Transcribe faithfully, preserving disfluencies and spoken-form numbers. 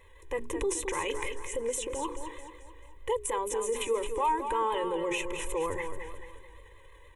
Spectacle strike, said Mister Bell. That sounds as if you are far gone in the worship of Thor.